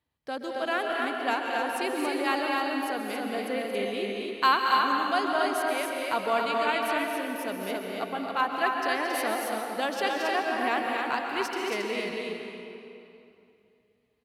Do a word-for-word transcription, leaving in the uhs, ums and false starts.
तदुपरांत मित्रा प्रसिद्ध मलयालम फिल्म सबमे नजरि एलीह आ गुलुमल द एस्केप आ बॉडीगार्ड सन फिल्म सबमे अपन पात्रक चयन सँ दर्शकगणक ध्यान आकृष्ट कयलीह।